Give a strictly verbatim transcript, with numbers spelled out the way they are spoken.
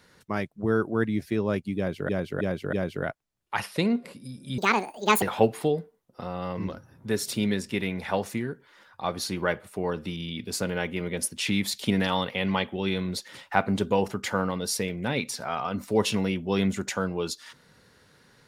Mike, where where do you feel like you guys are? You guys are. You guys are. You guys are at? I think you, you gotta. You gotta be hopeful. Um, mm. This team is getting healthier. Obviously, right before the, the Sunday night game against the Chiefs, Keenan Allen and Mike Williams happened to both return on the same night. Uh, unfortunately, Williams' return was